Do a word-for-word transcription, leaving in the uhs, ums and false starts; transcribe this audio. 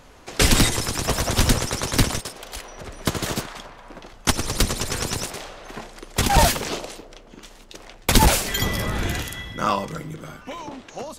Now I'll bring you back. Boom, horse